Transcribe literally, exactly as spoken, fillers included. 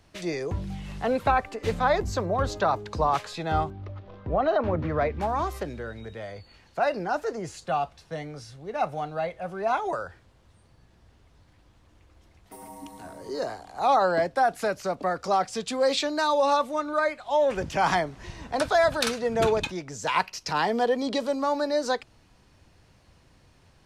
do. And in fact, if I had some more stopped clocks, you know, one of them would be right more often during the day. If I had enough of these stopped things, we'd have one right every hour. Uh, yeah, all right, that sets up our clock situation. Now we'll have one right all the time. And if I ever need to know what the exact time at any given moment is, I